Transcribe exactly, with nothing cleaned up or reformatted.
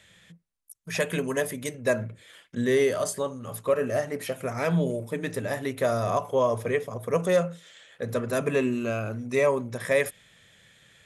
بشكل منافي جدا لاصلا افكار الاهلي بشكل عام وقيمه الاهلي كاقوى فريق في افريقيا. انت بتقابل الانديه وانت خايف